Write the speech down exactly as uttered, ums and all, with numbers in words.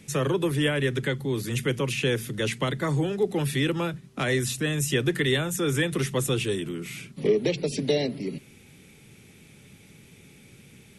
A rodoviária de Cacuz, inspetor-chefe Gaspar Carrongo, confirma a existência de crianças entre os passageiros. Deste acidente,